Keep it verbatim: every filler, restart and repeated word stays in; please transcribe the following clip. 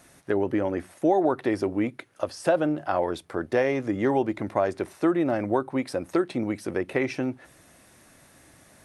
There will be only four workdays a week of seven hours per day. The year will be comprised of thirty-nine work weeks and thirteen weeks of vacation.